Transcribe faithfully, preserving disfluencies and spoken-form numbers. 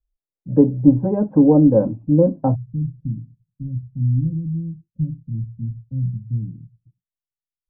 The desire to wander, known as pursuit, was unmovable purpose of the goal.